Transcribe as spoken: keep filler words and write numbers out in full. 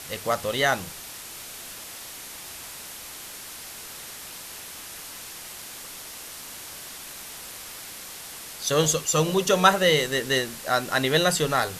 ecuatoriano. Son, son, son mucho más de, de, de a, a nivel nacional.